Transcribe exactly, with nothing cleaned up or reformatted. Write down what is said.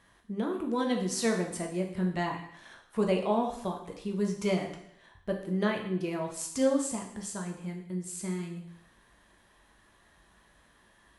Not one of his servants had yet come back, for they all thought that he was dead. But the nightingale still sat beside him and sang,